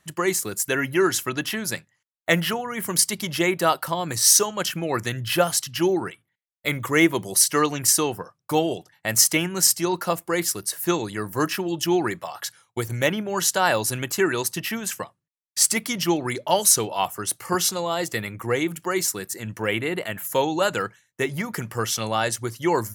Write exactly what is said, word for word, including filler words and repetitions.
bracelets that are yours for the choosing. And jewelry from Sticky J dot com is so much more than just jewelry. Engravable sterling silver, gold, and stainless steel cuff bracelets fill your virtual jewelry box with many more styles and materials to choose from. Sticky Jewelry also offers personalized and engraved bracelets in braided and faux leather that you can personalize with your